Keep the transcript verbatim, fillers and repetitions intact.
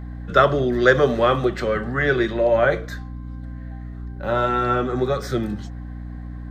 double lemon one, which I really liked. Um, and we've got some